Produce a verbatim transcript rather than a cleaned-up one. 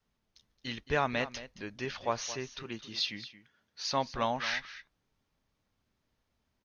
Ils permettent de défroisser tous les tissus, sans planche